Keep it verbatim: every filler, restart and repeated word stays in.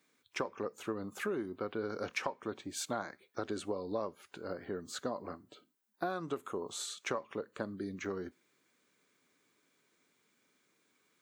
chocolate through and through, but a, a chocolatey snack that is well loved uh, here in Scotland. And, of course, chocolate can be enjoyed